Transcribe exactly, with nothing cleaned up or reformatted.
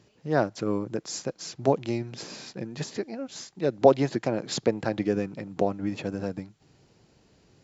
Yeah, so that's that's board games and just you know yeah board games to kind of spend time together and, and bond with each other, I think.